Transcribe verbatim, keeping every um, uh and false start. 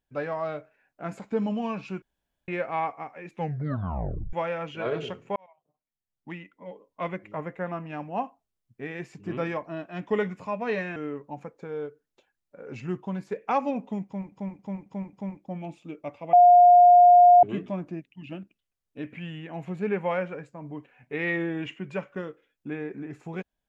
D'ailleurs, euh, à un certain moment, je suis à, à Istanbul. Je voyage Ah à oui. chaque fois, oui, oh, avec, avec un ami à moi. Et c'était Mhm. d'ailleurs un, un collègue de travail, hein, euh, en fait, euh, euh, je le connaissais avant qu'on qu'on- qu'on- qu'on- qu'on- qu'on commence le- à travailler, depuis Mhm. qu'on était tout jeune. Et puis, on faisait les voyages à Istanbul. Et je peux te dire que les, les forêts